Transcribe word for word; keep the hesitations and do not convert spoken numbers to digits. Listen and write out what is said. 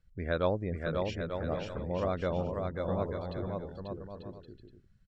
We had all the information. We had all the information from Moraga, Moraga, Moraga, to other, from other,